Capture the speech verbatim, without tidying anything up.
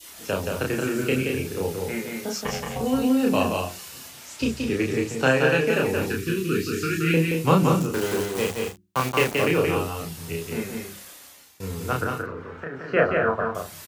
じゃあ立て続けに見ていくと、確かにこういうメンバーが好きって別に伝えるだけでも十分ですし、それで満足して関係ってあるよなって、うん、なんかなんかシェアがなかなか